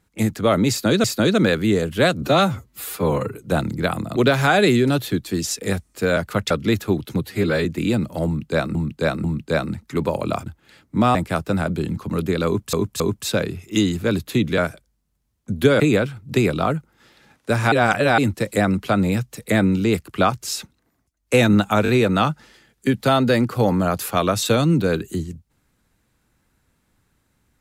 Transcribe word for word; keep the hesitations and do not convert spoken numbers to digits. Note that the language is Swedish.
inte bara missnöjda, missnöjda med, vi är rädda för den grannen. Och det här är ju naturligtvis ett eh, kvartadligt hot mot hela idén om den, om den, om den globala. Man tänker att den här byn kommer att dela upp, upp, upp sig i väldigt tydliga döder, delar. Det här är inte en planet, en lekplats, en arena, utan den kommer att falla sönder i